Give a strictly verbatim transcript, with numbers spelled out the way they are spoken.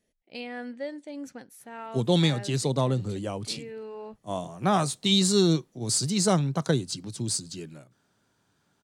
And then things went south. 我都没有接受到任何邀请啊。那第一是我实际上大概也挤不出时间了。